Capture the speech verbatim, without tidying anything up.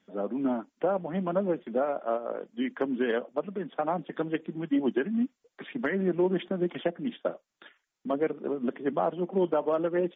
زارونه دا مهمه نه ده چې دا دوی کوم ځای مطلب انسانان چې کوم ځای کې موږ دی وجرمي چې باید لوبشته ده کې شک نشته مګر لکه چې بار زکرو دا بالا وی